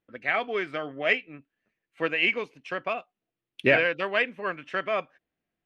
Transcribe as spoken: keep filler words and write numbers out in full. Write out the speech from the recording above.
The Cowboys are waiting for the Eagles to trip up. Yeah, they're, they're waiting for them to trip up.